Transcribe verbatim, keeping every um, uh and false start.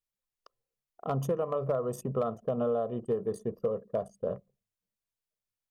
Antur am addewis i blant gan Eleri Davies yw Clywed Castell.